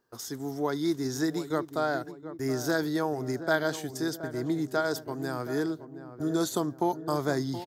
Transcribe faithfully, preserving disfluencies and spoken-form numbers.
Si vous voyez des hélicoptères, des avions, des parachutistes et des militaires se promener en ville, nous ne sommes pas envahis.